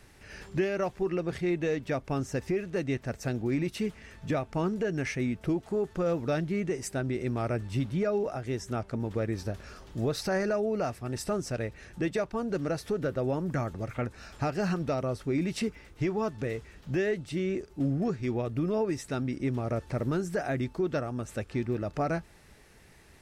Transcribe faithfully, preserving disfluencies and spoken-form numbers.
د راپور لمخې د جاپان سفیر د دې ترڅنګ ویلي چې جاپان د نشئی توکو په وړاندې د اسلامي امارات جدي او اغیزناک مبارزه وسایل او افغانستان سره د جاپان د مرستو د دوام ډاډ ورکړ. هغه هم دا راز ویلي چې هیواد به د جی و هیوادونو او اسلامي امارات ترمنځ د اړیکو د رامنځته کېدو لپاره